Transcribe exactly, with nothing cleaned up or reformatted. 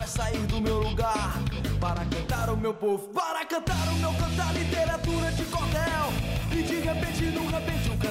Sair do meu lugar para cantar o meu povo, para cantar o meu cantar, literatura de cordel. E de repente, no repente, um